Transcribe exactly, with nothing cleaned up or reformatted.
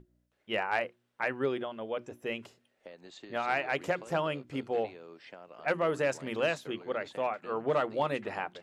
Yeah, I, I really don't know what to think. And this is you know, I, I kept telling people, everybody was asking me last week what I thought or what I wanted to happen.